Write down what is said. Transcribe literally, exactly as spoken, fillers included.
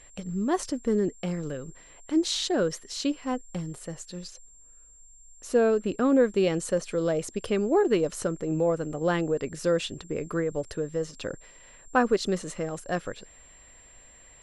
It must have been an heirloom and shows that she had ancestors. So the owner of the ancestral lace became worthy of something more than the languid exertion to be agreeable to a visitor, by which Missus Hale's effort